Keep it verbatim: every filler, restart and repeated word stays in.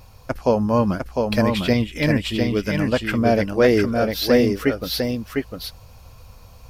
dipole moment dipole can moment exchange energy can exchange with an electromagnetic wave of same frequency. Same frequency.